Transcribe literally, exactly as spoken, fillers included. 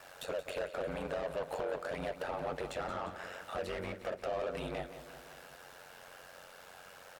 ਸੁਰੱਖਿਆ ਕਰਮੀ ਦਾ ਵੱਖੋ ਵੱਖਰੀਆਂ ਥਾਵਾਂ 'ਤੇ ਜਾਣਾ ਅਜੇ ਵੀ ਪੜਤਾਲ ਅਧੀਨ ਹੈ।